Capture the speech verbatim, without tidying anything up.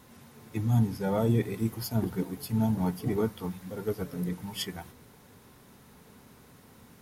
Imanizabayo Eric usanzwe ukina mu bakiri bato imbaraga zatangiye kumushirana